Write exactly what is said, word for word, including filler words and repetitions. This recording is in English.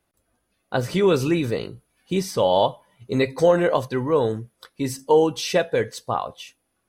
As he was leaving, he saw, in a corner of the room, his old shepherd's pouch.